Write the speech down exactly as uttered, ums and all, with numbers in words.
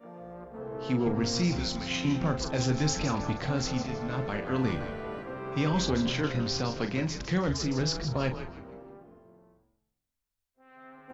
He will receive his machine parts as a discount because he did not buy early. He also insured himself against currency risk by